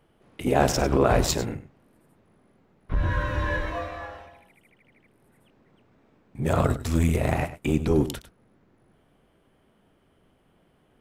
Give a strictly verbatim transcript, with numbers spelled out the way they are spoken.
Я согласен. Мертвые идут.